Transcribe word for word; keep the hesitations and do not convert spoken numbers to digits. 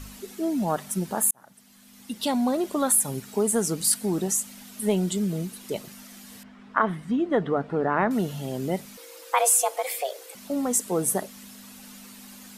e com mortes no passado, e que a manipulação e coisas obscuras vêm de muito tempo. A vida do ator Armie Hammer parecia perfeita. Uma esposa